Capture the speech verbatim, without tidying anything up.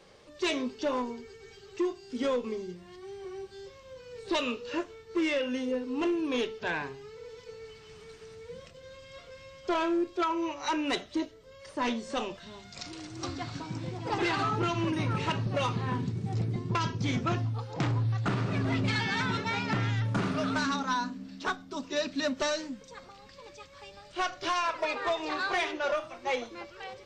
ចេញចូលជួបយោមីសន្ធិពាលាមិនមេត្តាត្រូវត្រង់អនិច្ចិតខ្សែសង្ខារព្រះព្រំលិខិតប្រហារបាត់ជីវិតលោកតាហោរាឆាប់ទោះទាយភ្លាមទៅហត្ថថាបង្គំព្រះនរោបតី